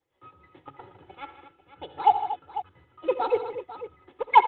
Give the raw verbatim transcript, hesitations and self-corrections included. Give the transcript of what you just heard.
Hey, what? Is it Bobby? What the?